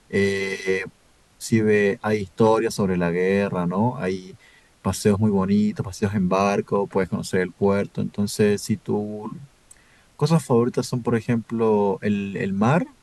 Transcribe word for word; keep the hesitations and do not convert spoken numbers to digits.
Eh, sí ve, hay historias sobre la guerra, ¿no? Hay paseos muy bonitos, paseos en barco, puedes conocer el puerto. Entonces, si tu cosas favoritas son, por ejemplo, el, el mar,